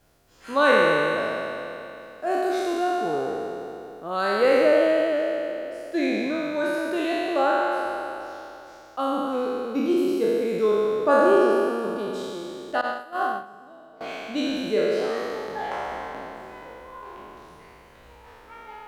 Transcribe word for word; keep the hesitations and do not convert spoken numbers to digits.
Марина, это что такое? Ай-яй-яй, стыдно, восемь лет платить. А-ка, бегите все в коридор, подъедете к печке. Там слава. Бегите, девочки.